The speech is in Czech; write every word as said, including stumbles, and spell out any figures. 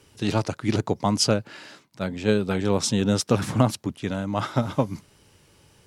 dělat takovýhle kopance, takže, takže vlastně jeden z telefonát s Putinem a